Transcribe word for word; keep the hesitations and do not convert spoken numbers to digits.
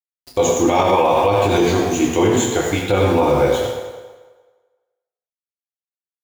Pasturava a la platja de joncs i tolls que fiten la devesa.